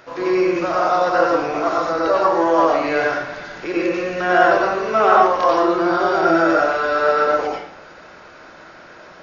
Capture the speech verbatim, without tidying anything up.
فأخذهم أخذة رابية إنا لما أرسلنا